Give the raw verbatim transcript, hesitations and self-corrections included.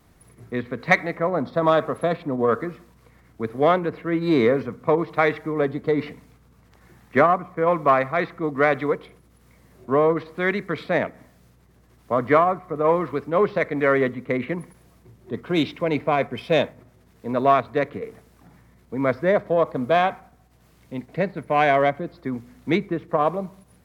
is for technical and semi-professional workers with one to three years of post-high school education. Jobs filled by high school graduates rose thirty percent, while jobs for those with no secondary education decreased twenty-five percent in the last decade. We must therefore combat, intensify our efforts to meet this problem